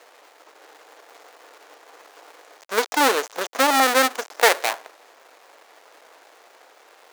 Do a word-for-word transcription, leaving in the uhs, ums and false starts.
смешные смешные моменты с фото